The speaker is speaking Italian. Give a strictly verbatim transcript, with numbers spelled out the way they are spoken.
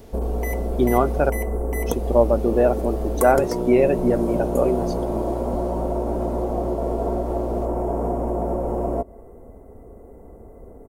Inoltre si trova a dover fronteggiare schiere di ammiratori maschili.